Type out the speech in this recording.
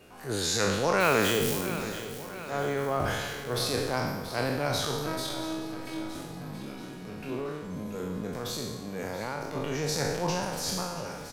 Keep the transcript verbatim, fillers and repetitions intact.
z morály, že Daviová prostě ta ta nebyla schopná tu roli prostě hrát, protože se pořád smála.